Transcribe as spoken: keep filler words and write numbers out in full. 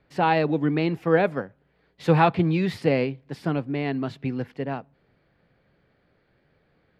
Messiah will remain forever. So how can you say the Son of Man must be lifted up?